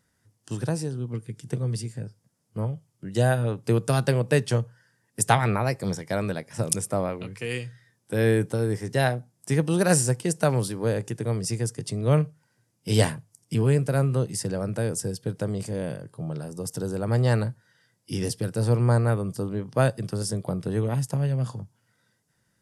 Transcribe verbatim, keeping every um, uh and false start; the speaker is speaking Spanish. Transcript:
Pues gracias, güey, porque aquí tengo a mis hijas, ¿no? Ya todavía tengo techo. Estaba nada de que me sacaran de la casa donde estaba, güey. Ok. Entonces, entonces dije, ya. Dije, pues gracias, aquí estamos. Y voy, aquí tengo a mis hijas, qué chingón. Y ya. Y voy entrando y se levanta, se despierta mi hija como a las dos, tres de la mañana. Y despierta a su hermana, donde está mi papá. Entonces, en cuanto llego, ah, estaba allá abajo.